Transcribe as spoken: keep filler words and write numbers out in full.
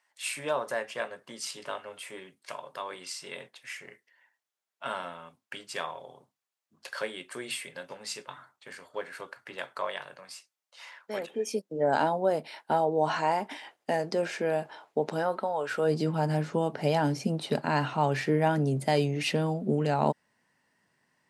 需要在这样的地气当中去找到一些就是呃比较可以追寻的东西吧，就是或者说比较高雅的东西。我对，觉得谢谢你的安慰。啊，我还，呃，就是我朋友跟我说一句话，他说培养兴趣爱好是让你在余生无聊